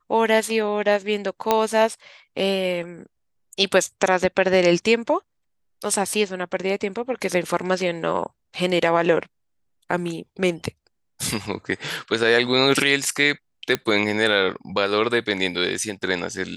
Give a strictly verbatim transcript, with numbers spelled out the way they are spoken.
horas y horas viendo cosas, em, y pues tras de perder el tiempo, o sea, sí es una pérdida de tiempo porque esa información no genera valor a mi mente. Ok, pues hay algunos reels que te pueden generar valor dependiendo de si entrenas el,